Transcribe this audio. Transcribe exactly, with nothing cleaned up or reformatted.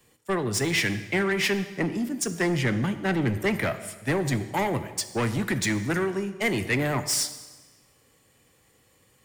Fertilization, aeration, and even some things you might not even think of. They'll do all of it, while you could do literally anything else.